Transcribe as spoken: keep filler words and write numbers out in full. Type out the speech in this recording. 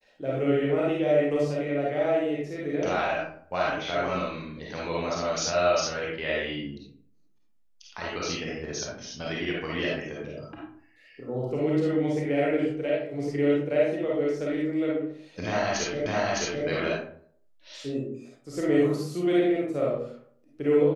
la problemática de no salir a la calle, etcétera. Claro. Bueno, ya cuando mm, está un poco más avanzada vas a ver que hay, hay cositas interesantes. No te quiero spoilear, ¿viste? Pero... Pero me gustó mucho cómo se crearon el tra- cómo se creó el traje para poder salir de la... Nada, eso, nada, eso, de verdad. Sí, entonces me dejó súper enganchado. Pero